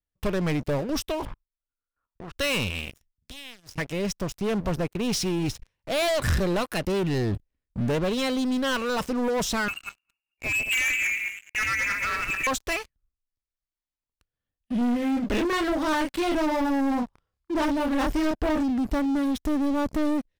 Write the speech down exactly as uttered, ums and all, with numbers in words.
doctor emérito Augusto? Usted piensa que estos tiempos de crisis, el gelocatil debería eliminar la celulosa coste. En primer lugar, quiero dar las gracias por invitarme a este debate